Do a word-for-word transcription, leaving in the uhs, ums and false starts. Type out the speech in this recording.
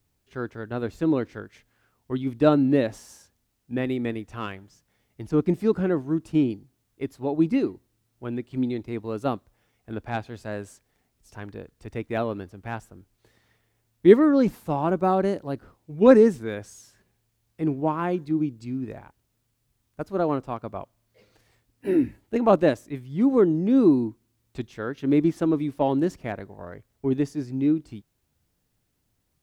church or another similar church where you've done this many, many times. And so it can feel kind of routine. It's what we do when the communion table is up and the pastor says it's time to, to take the elements and pass them. Have you ever really thought about it? Like, what is this? And why do we do that? That's what I want to talk about. Think about this. If you were new to church, and maybe some of you fall in this category, where this is new to you,